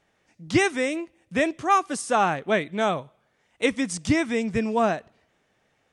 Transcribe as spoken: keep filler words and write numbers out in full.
Giving, then prophesy. Wait, no. If it's giving, then what?